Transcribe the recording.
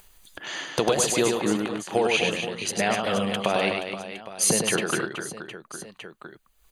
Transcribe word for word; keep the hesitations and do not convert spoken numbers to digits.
The Westfield Group portion is now owned by Center Group.